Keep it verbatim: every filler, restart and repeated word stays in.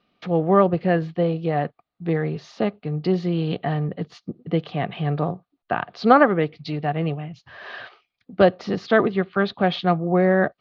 to a whirl because they get very sick and dizzy, and it's they can't handle that. So not everybody can do that anyways. But to start with your first question of where